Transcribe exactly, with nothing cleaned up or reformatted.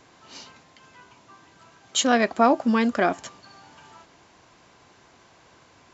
человек паук в майнкрафт